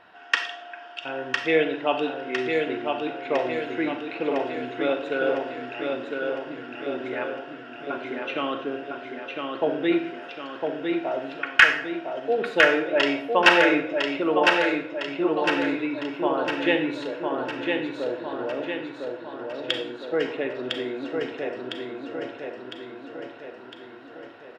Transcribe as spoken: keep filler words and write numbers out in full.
And here in the cupboard is here in the cupboard from three kilowatt inverter, inverter, forty amp battery charger, battery charger, combi, combi, combi. Also a five kilowatt kilowatt diesel fired genset, fired genset as well. Genset as well. So it's very capable of being, very capable of being, very capable of being, very capable of being.